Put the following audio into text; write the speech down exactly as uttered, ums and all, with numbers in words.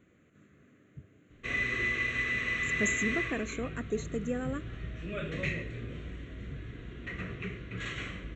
Спасибо, хорошо. А ты что делала?